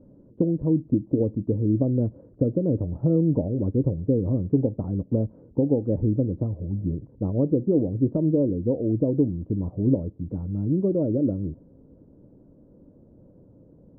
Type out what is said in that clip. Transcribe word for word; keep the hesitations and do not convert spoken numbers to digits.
中秋節過節嘅氣氛咧，就真係同香港或者同即係可能中國大陸咧嗰個嘅氣氛就差好遠。嗱，我就知道黃捷琛啫嚟咗澳洲都唔算話好耐時間啦，應該都係一兩年。